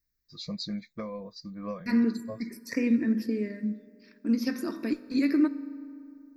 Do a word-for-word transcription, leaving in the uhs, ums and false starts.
Das ist schon ziemlich clever, was du dir da Kann eigentlich das macht. extrem empfehlen. Und ich habe es auch bei ihr gemacht.